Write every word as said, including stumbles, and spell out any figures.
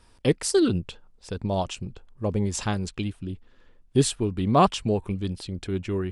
"Excellent," said Marchmont, rubbing his hands gleefully. "This will be much more convincing to a jury